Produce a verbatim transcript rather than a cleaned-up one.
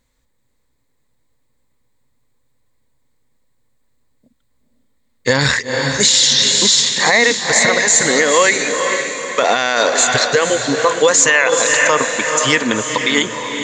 يا أخي، مش مش عارف، بس أنا بحس إن ال إيه آي بقى استخدامه في نطاق واسع أكتر بكتير من الطبيعي.